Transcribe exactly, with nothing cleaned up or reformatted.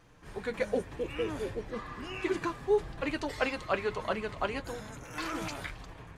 オッケーオッケー。おおおおおお。テクニカ。おありがとうありがとうありがとうありがとうありがとう。